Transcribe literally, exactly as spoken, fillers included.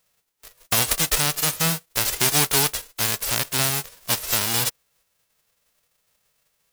Auch die Tatsache, dass Herodot eine Zeit lang auf seine